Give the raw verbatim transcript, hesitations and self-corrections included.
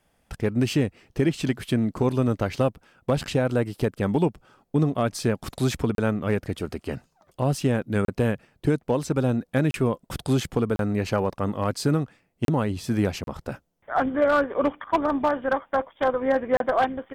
Qerindishi tirikchilik uchun Korlini tashlab, boshqa shaharlarga ketgan bo'lib, uning ochisi qutqizish puli bilan hayot kechirdi ekan. Asiya navbatda to'rt bolasi bilan ana shu qutqizish puli bilan yashayotgan ochisining himoyasida yashamoqda. Anda urug'da qolgan bajroqda kuchada u yerda annasi